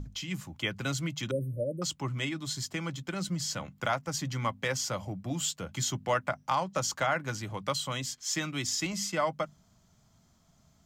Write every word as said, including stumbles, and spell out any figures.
ativo que é transmitido às rodas por meio do sistema de transmissão. Trata-se de uma peça robusta que suporta altas cargas e rotações, sendo essencial para